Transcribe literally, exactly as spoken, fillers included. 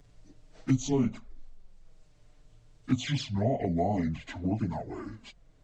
It's like, it's just not aligned to working that way.